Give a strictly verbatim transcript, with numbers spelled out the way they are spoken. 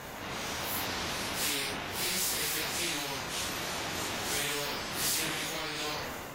es efectivo, pero siempre y cuando